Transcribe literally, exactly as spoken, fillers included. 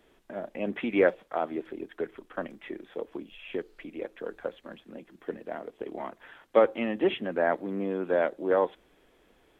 uh, and P D F, obviously, is good for printing, too. So if we ship P D F to our customers, and they can print it out if they want. But in addition to that, we knew that we also